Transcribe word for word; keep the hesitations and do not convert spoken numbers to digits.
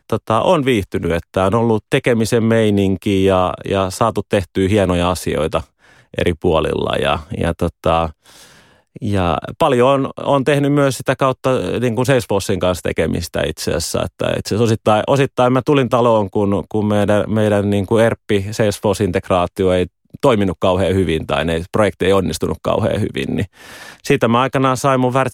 tota, on viihtynyt, että on ollut tekemisen meininki ja, ja saatu tehtyä hienoja asioita eri puolilla ja, ja, tota, ja paljon on, on tehnyt myös sitä kautta niin kuin Salesforcen kanssa tekemistä itse asiassa, että itse asiassa osittain, osittain mä tulin taloon, kun, kun meidän, meidän niin kuin E R P, Salesforce-integraatio ei toiminut kauhean hyvin tai ne projekti ei onnistunut kauhean hyvin, niin siitä mä aikanaan sain mun